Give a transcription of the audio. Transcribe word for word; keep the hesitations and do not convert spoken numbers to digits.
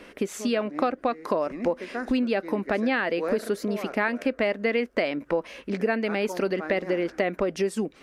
che sia un corpo a corpo, quindi accompagnare, questo significa anche perdere il tempo. Il grande maestro del perdere il tempo è Gesù.